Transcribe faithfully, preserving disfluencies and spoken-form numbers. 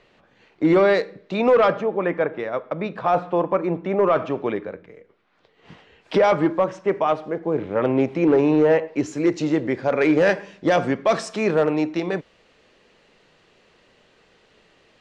ये तीनों राज्यों को लेकर के, अभी खास तौर पर इन तीनों राज्यों को लेकर के, क्या विपक्ष के पास में कोई रणनीति नहीं है इसलिए चीजें बिखर रही हैं, या विपक्ष की रणनीति में